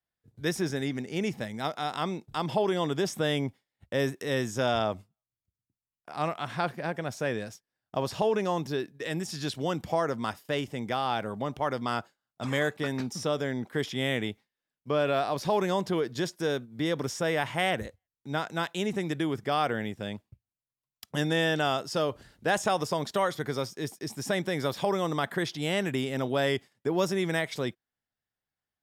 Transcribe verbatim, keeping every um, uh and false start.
this isn't even anything. I, I, I'm I'm holding on to this thing as as uh, I don't how how can I say this? I was holding on to, and this is just one part of my faith in God, or one part of my American Southern Christianity, but uh, I was holding on to it just to be able to say I had it, not not anything to do with God or anything. And then, uh, so that's how the song starts, because I was, it's it's the same thing as I was holding on to my Christianity in a way that wasn't even actually.